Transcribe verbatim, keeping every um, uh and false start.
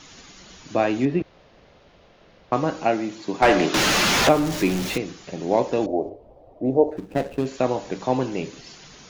By using Muhammad Arif Suhaimi, Thum Bing Chin, and Walter Woon, we hope to capture some of the common names.